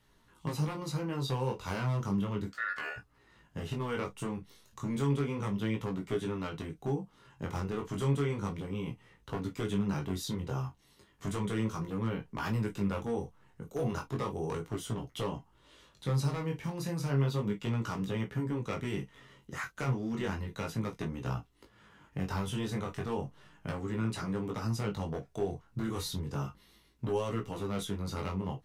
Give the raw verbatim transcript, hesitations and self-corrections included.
어, 사람은 살면서 다양한 감정을 느끼고 희노애락 중 긍정적인 감정이 더 느껴지는 날도 있고 반대로 부정적인 감정이 더 느껴지는 날도 있습니다. 부정적인 감정을 많이 느낀다고 꼭 나쁘다고 볼 수는 없죠. 전 사람이 평생 살면서 느끼는 감정의 평균값이 약간 우울이 아닐까 생각됩니다. 단순히 생각해도 우리는 작년보다 한 살 더 먹고 늙었습니다. 노화를 벗어날 수 있는 사람은 없고